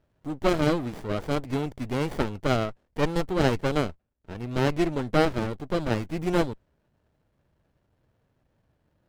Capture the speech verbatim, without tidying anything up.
तुका हांव विश्वासांत घेवन कितेंय सांगता तेन्ना तूं आयकना आनी मागीर म्हणटा हांव तुका म्हायती दिना म्हूण.